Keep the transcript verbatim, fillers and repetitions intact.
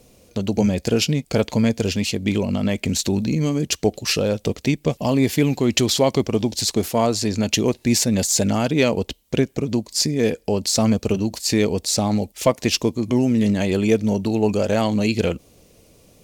dugometražni, kratkometražnih je bilo na nekim studijima već pokušaja tog tipa, ali je film koji će u svakoj produkcijskoj fazi, znači od pisanja scenarija, od predprodukcije, od same produkcije, od samog faktičkog glumljenja, jer jednu od uloga realno igra